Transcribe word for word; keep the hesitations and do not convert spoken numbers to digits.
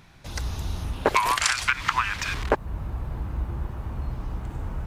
Bomb has been planted.